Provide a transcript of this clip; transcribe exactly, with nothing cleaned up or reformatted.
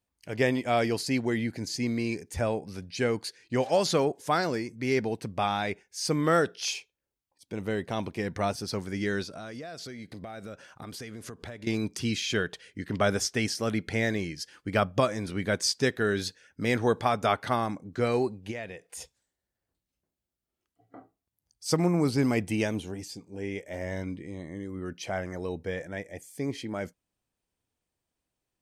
Again, uh, you'll see where you can see me tell the jokes. You'll also finally be able to buy some merch. It's been a very complicated process over the years. Uh, yeah, so you can buy the I'm Saving for Pegging t-shirt. You can buy the Stay Slutty panties. We got buttons. We got stickers. man whore pod dot com. Go get it. Someone was in my D Ms recently, and, and we were chatting a little bit, and I, I think she might have